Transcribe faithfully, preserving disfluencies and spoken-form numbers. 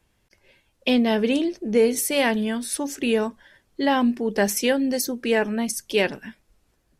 En abril de ese año sufrió la amputación de su pierna izquierda.